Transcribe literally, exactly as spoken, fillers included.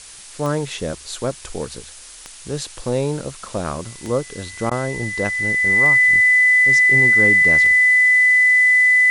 flying ship swept towards it. This plain of cloud looked as dry, indefinite, and rocky as any great desert.